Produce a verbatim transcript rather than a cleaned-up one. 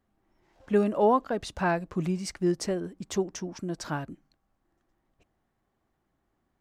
blev en overgrebspakke politisk vedtaget i to tusind og tretten.